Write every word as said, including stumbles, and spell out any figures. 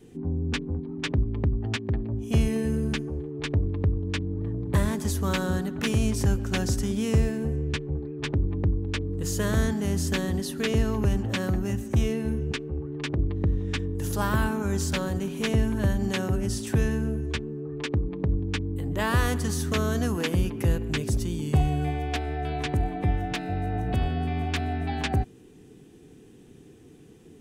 You, I just wanna be so close to you. The sun, the sun is real when I'm with you. The flowers on the hill, I know it's true. And I just wanna wake up next to you.